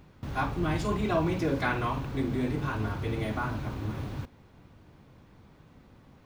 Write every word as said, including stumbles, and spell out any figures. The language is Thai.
ครับคุณไม้ช่วงที่เราไม่เจอกันเนาะหนึ่งเดือนที่ผ่านมาเป็นยังไงบ้างครับคุณไม้